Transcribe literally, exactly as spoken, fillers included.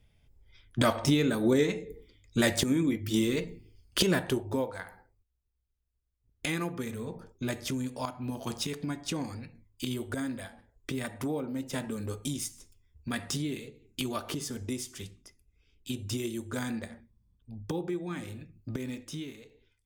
dok tye lawer, lacung i wi pye ki latuk koga. En obedo lacung i ot moko cik macon i Uganda pi adwol me Chadondo East ma tye i Wakiso District i dye Uganda. Bobi Wine bene tye